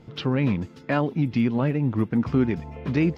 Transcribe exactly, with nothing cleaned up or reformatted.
Terrain, L E D lighting group included, day